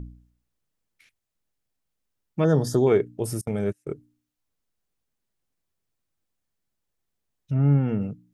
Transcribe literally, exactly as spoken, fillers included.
まあでもすごいおすすめです。うん。